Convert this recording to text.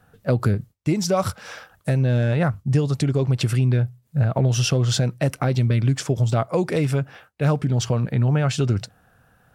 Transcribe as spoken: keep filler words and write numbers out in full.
elke dinsdag. En uh, ja, deel natuurlijk ook met je vrienden. Uh, al onze socials zijn at I G N Benelux. Volg ons daar ook even. Daar helpen jullie ons gewoon enorm mee als je dat doet.